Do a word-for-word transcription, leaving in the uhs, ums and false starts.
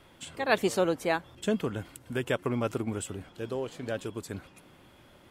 Care ar fi soluția? Centurile, vechea problema Târgu Mureșului, de douăzeci și cinci de ani cel puțin.